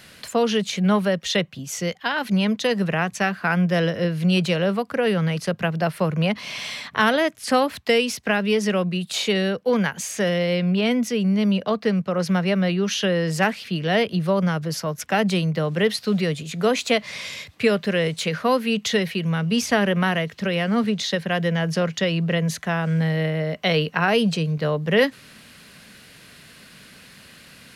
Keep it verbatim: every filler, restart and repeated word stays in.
tworzyć nowe przepisy, a w Niemczech wraca handel w niedzielę w okrojonej co prawda formie. Ale co w tej sprawie zrobić u nas? Między innymi o tym porozmawiamy już za chwilę. Iwona Wysocka, dzień dobry. W studio dziś goście Piotr Ciechowicz, firma Bisar, Marek Trojanowicz, szef Rady Nadzorczej Brenscan A I. Dzień dobry.